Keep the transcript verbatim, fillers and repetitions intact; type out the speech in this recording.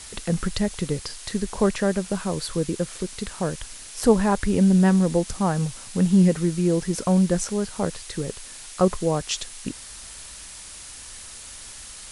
and protected it to the courtyard of the house where the afflicted heart, so happy in the memorable time when he had revealed his own desolate heart to it, outwatched the